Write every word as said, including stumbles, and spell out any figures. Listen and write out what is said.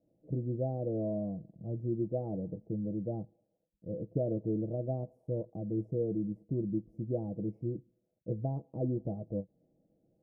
criticare o a giudicare, perché in verità eh, è chiaro che il ragazzo ha dei seri disturbi psichiatrici e va aiutato.